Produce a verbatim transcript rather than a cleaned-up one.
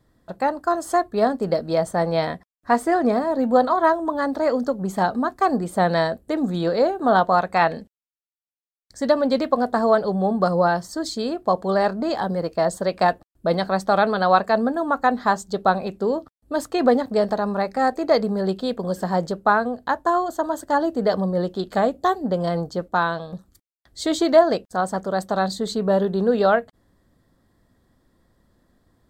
Kan konsep yang tidak biasanya. Hasilnya, ribuan orang mengantre untuk bisa makan di sana, tim V O A melaporkan. Sudah menjadi pengetahuan umum bahwa sushi populer di Amerika Serikat. Banyak restoran menawarkan menu makan khas Jepang itu, meski banyak di antara mereka tidak dimiliki pengusaha Jepang atau sama sekali tidak memiliki kaitan dengan Jepang. Sushi Delic, salah satu restoran sushi baru di New York,